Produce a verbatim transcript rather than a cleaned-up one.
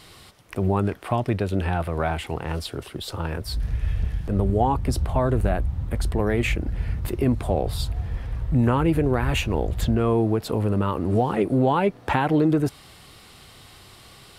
the one that probably doesn't have a rational answer through science. And the walk is part of that exploration, the impulse, not even rational, to know what's over the mountain. Why, why paddle into the